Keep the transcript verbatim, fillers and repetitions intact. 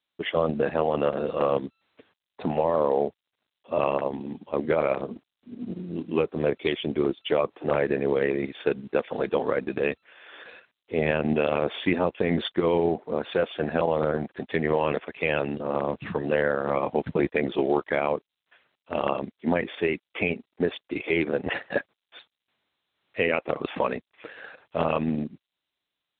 Rashonda Helena um, tomorrow. Um, I've got to let the medication do its job tonight anyway. He said definitely don't ride today. And uh, see how things go, assess in Helena, and continue on if I can uh, from there. Uh, hopefully things will work out. Um, you might say tain't misbehaving. Hey, I thought it was funny. Um,